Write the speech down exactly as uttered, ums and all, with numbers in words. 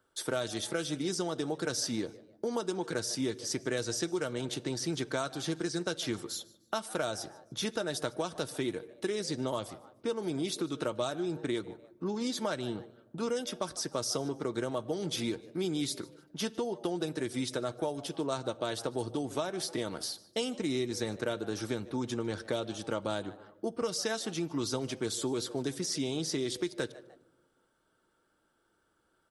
Os frágeis fragilizam a democracia. Uma democracia que se preza seguramente tem sindicatos representativos. A frase, dita nesta quarta-feira, treze de nove, pelo ministro do Trabalho e Emprego, Luiz Marinho, durante participação no programa Bom Dia, Ministro, ditou o tom da entrevista na qual o titular da pasta abordou vários temas, entre eles a entrada da juventude no mercado de trabalho, o processo de inclusão de pessoas com deficiência e a expectativa